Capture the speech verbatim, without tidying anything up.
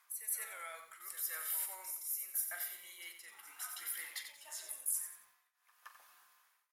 Several groups have formed since affiliated with different religions.